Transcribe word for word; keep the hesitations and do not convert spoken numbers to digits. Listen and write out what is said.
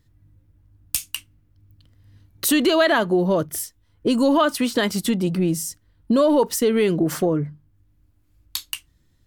Today weather go hot. E go hot reach ninety-two degrees. No hope say rain go fall.